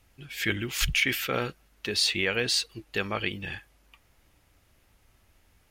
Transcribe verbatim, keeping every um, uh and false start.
für Luftschiffer des Heeres und der Marine.